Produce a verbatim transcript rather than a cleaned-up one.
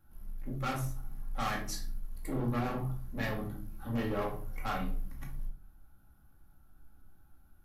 Rhywbeth, paent, gilfael, mewn, ameuol, rhai.